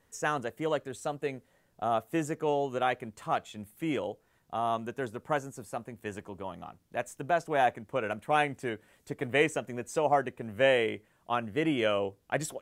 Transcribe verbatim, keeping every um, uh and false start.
sounds. I feel like there's something uh, physical that I can touch and feel, um, that there's the presence of something physical going on. That's the best way I can put it. I'm trying to, to convey something that's so hard to convey on video. I just,